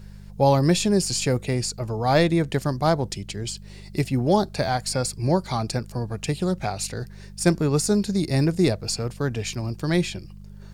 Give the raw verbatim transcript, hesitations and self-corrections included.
While our mission is to showcase a variety of different Bible teachers, if you want to access more content from a particular pastor, simply listen to the end of the episode for additional information.